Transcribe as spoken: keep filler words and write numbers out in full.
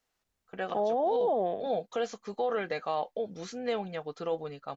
그래가지고, 어, 어, 그래서 그거를 내가, 어, 무슨 내용이냐고 들어보니까